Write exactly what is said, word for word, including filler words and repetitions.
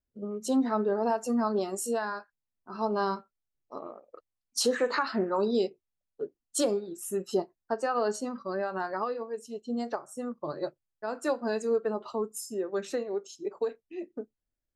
嗯，经常，比如说他经常联系啊，然后呢，呃，其实他很容易呃见异思迁，他交到了新朋友呢，然后又会去天天找新朋友，然后旧朋友就会被他抛弃，我深有体会。